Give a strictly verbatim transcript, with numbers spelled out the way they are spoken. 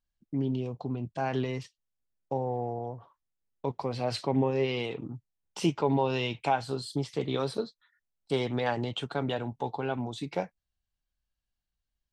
mini documentales o, o cosas como de, sí, como de casos misteriosos que me han hecho cambiar un poco la música.